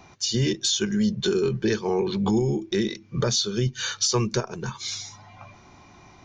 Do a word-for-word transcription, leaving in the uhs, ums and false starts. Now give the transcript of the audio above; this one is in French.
celui de Berango et Baserri Santa Ana.